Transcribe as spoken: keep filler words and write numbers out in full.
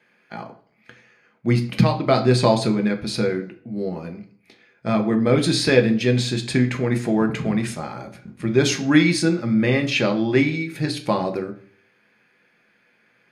out. We talked about this also in episode one, uh, where Moses said in Genesis two, twenty-four and twenty-five, "For this reason a man shall leave his father